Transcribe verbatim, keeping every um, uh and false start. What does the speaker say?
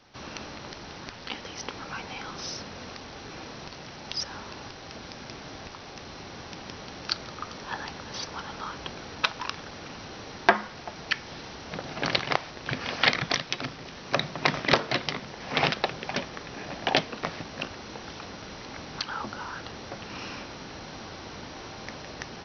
These are my nails. So I like this one a lot. Oh God.